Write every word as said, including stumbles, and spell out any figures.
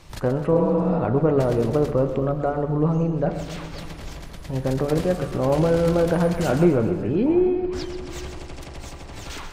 control අඩු කරලා වගේ මොකද per තුනක් දාන්න පුළුවන් හින්දා මේ control එක ටිකක් normal වල ගහද්දී අඩුයි වගේ.